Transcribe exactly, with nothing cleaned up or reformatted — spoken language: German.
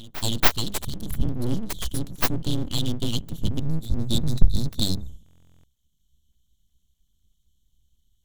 Eine Preiskarte von Word stellt zudem eine direkte Verbindung zum Windows P C.